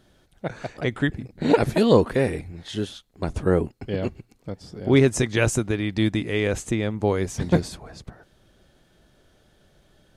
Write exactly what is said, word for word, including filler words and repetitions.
Hey, creepy. I feel okay. It's just my throat. Yeah, that's. Yeah. We had suggested that he do the A S T M voice and just whisper.